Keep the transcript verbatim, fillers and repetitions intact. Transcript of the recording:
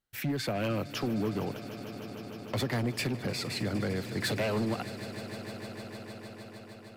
Fire sejre og to uafgjort. Og så kan han ikke tilpasse sig, siger han bagefter. Så der er jo nogle